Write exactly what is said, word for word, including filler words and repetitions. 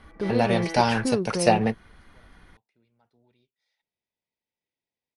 The La winner is the realtà in sé true per sé, grail. me